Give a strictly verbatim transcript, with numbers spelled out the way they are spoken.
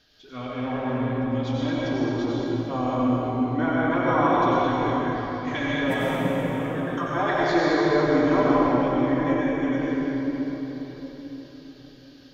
uh, enorme mis mentors, um, methodology, and uh, come back and say, well, we know.